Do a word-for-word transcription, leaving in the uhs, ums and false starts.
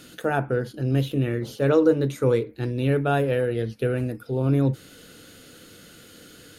trappers and missionaries settled in Detroit and nearby areas during the colonial period.